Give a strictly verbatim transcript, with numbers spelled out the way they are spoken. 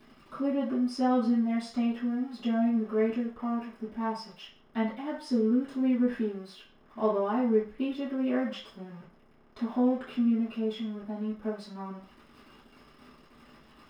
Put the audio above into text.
secluded themselves in their staterooms during the greater part of the passage, and absolutely refused, although I repeatedly urged them, to hold communication with any person on